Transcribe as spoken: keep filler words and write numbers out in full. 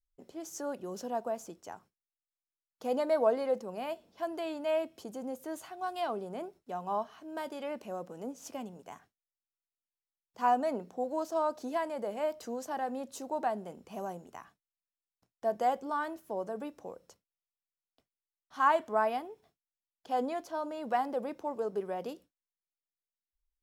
필수 요소라고 할 수 있죠. 개념의 원리를 통해 현대인의 비즈니스 상황에 어울리는 영어 한마디를 배워보는 시간입니다. 다음은 보고서 기한에 대해 두 사람이 주고받는 대화입니다. The deadline for the report. Hi, Brian. Can you tell me when the report will be ready?